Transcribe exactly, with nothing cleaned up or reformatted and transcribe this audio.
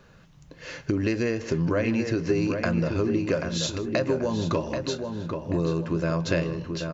who liveth and reigneth with thee and the Holy Ghost, ever one God, world without end.